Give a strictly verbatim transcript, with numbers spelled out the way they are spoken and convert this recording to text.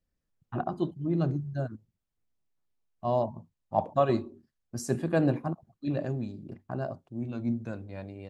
حلقاته طويله جدا. اه، عبقري. بس الفكره ان الحلقه طويله قوي، الحلقه طويله جدا يعني.